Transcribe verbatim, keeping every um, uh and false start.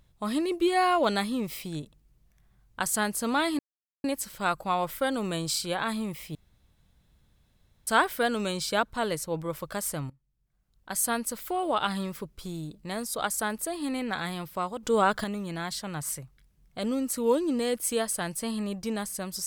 Ɔhene biara wɔ n'ahemfie. Asantemahene te faako a wɔfrɛ no Manhyia Ahemfie. Saa frɛ no Manhyia Palace wɔ Borɔfo kasa mu. Asantefoɔ wɔ ahemfo pii, nanso Asantehene na ahemfo ahodoɔ a aka no nyinaa hyɛ n'ase. Ɛno nti wɔn nyinaa tie Asantehene di n'asɛm so